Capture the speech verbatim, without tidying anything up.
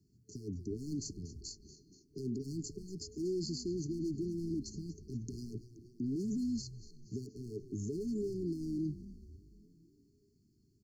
called Blind Spots. And Blind Spots is a series where we go on and talk about movies that are very well known